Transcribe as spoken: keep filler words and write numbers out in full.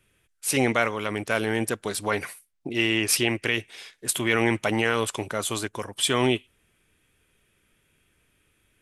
Sin embargo, lamentablemente, pues bueno, eh, siempre estuvieron empañados con casos de corrupción y